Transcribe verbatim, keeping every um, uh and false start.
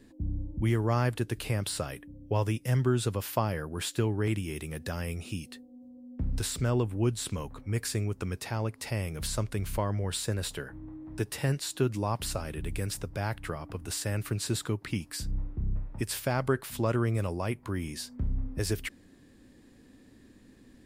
We arrived at the campsite while the embers of a fire were still radiating a dying heat. The smell of wood smoke mixing with the metallic tang of something far more sinister, the tent stood lopsided against the backdrop of the San Francisco peaks, its fabric fluttering in a light breeze, as if